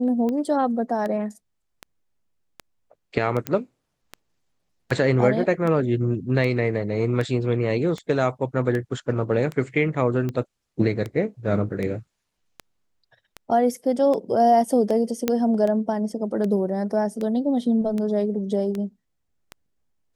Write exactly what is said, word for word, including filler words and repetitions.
में होगी जो आप बता रहे हैं। क्या मतलब? अच्छा, इन्वर्टर अरे टेक्नोलॉजी, नहीं नहीं नहीं नहीं, इन मशीन्स में नहीं आएगी। उसके लिए आपको अपना बजट पुश करना पड़ेगा, फिफ्टीन थाउजेंड तक लेकर के जाना पड़ेगा। और इसके जो अ, ऐसा होता है कि जैसे कोई हम गर्म पानी से कपड़े धो रहे हैं तो ऐसा तो नहीं कि मशीन बंद हो जाएगी, रुक जाएगी।